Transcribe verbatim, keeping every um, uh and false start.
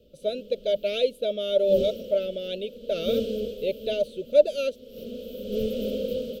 बसंत कटाई समारोहक प्रामाणिकता एकटा सुखद